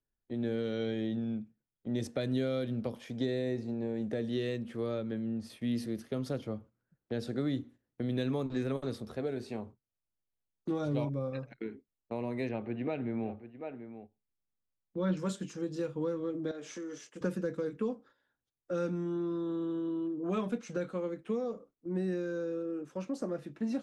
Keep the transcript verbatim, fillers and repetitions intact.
Une, euh, une, une espagnole, une portugaise, une italienne, tu vois, même une suisse ou des trucs comme ça, tu vois. Bien sûr que oui. Même une allemande, les allemandes, elles sont très belles aussi, hein. Ouais, Je ouais, leur, bah. euh, leur langage, j'ai un peu du mal, mais bon. Un peu du mal, mais bon. Ouais, je vois ce que tu veux dire. Ouais, ouais, bah, je, je suis tout à fait d'accord avec toi. Euh, Ouais, en fait, je suis d'accord avec toi, mais euh, franchement, ça m'a fait plaisir